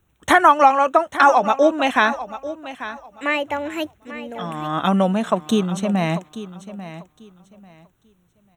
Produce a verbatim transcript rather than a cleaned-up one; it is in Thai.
ถ้าน้องร้องเราต้องเอาออกมาอุ้มไหมคะออกมาอุ้มไหมคะไม่ต้องให้กินนมอ๋อเอานมให้เขากินใช่ไหมกินใช่ไหม